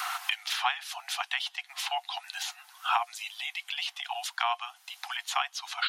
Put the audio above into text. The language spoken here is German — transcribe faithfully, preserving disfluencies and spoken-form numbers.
Im Fall von verdächtigen Vorkommnissen haben Sie lediglich die Aufgabe, die Polizei zu verständigen.